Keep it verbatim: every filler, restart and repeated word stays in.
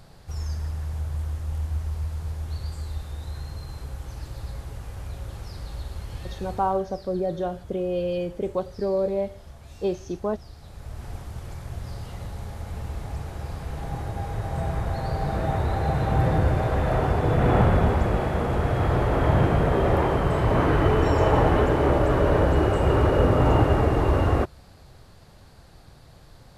Faccio una pausa, poi viaggio altre tre quattro ore e sì, poi